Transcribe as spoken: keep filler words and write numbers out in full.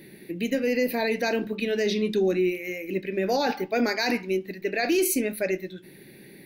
vi dovete fare aiutare un pochino dai genitori le prime volte, poi magari diventerete bravissimi e farete tutto.